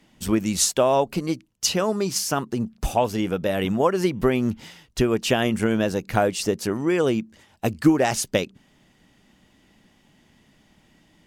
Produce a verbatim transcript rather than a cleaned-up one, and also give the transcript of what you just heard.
with his style. Can you tell me something positive about him? What does he bring to a change room as a coach that's a really a good aspect?